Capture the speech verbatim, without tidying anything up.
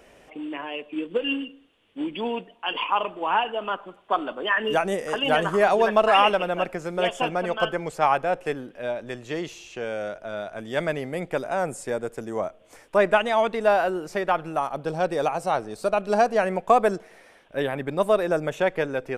في النهاية في ظل وجود الحرب، وهذا ما تتطلبه. يعني يعني, يعني هي أول مرة أعلم أن مركز الملك سلمان يقدم مساعدات للجيش اليمني منك الآن سيادة اللواء. طيب دعني أعود إلى السيد عبد الهادي العزعزي. أستاذ عبد الهادي، يعني مقابل يعني بالنظر إلى المشاكل التي